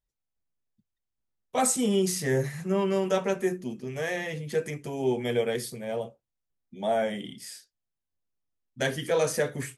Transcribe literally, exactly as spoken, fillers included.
Paciência, não, não dá pra ter tudo, né? A gente já tentou melhorar isso nela, mas daqui que ela se acostuma.